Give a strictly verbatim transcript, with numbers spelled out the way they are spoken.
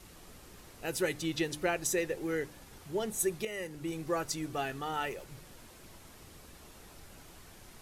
That's right, D-Gens. Proud to say that we're once again being brought to you by my